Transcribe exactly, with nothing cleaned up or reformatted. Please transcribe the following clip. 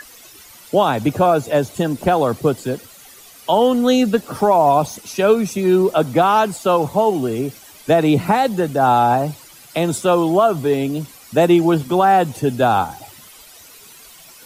Why? Because, as Tim Keller puts it, only the cross shows you a God so holy that he had to die, and so loving that he was glad to die.